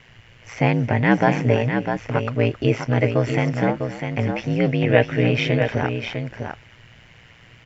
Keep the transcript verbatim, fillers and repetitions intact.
San Barnabas Lane, Parkway East Medical Center, and P U B Recreation Club.